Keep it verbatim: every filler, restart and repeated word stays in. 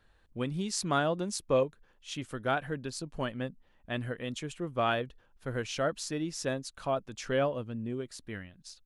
When he smiled and spoke, she forgot her disappointment, and her interest revived, for her sharp city sense caught the trail of a new experience.